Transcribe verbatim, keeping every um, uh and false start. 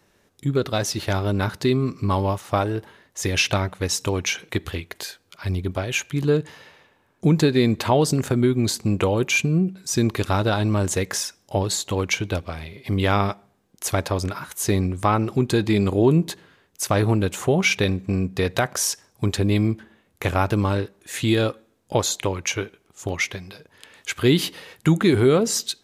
Über dreißig Jahre nach dem Mauerfall sehr stark westdeutsch geprägt. Einige Beispiele. Unter den tausend vermögendsten Deutschen sind gerade einmal sechs Ostdeutsche dabei. Im Jahr zweitausendachtzehn waren unter den rund zweihundert Vorständen der DAX-Unternehmen gerade mal vier ostdeutsche Vorstände. Sprich, du gehörst